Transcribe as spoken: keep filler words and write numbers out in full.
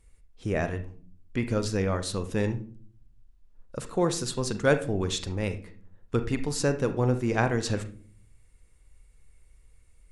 he added, because they are so thin. Of course, this was a dreadful wish to make, but people said that one of the adders had